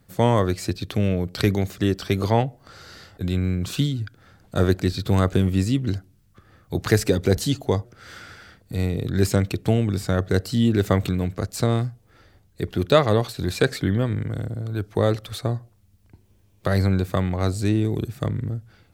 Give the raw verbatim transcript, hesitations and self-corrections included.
enfant avec ses tétons très gonflés, très grands, d'une fille avec les tétons à peine visibles, ou presque aplatis, quoi. Et les seins qui tombent, les seins aplatis, les femmes qui n'ont pas de seins. Et plus tard, alors, c'est le sexe lui-même, euh, les poils, tout ça. Par exemple, les femmes rasées ou les femmes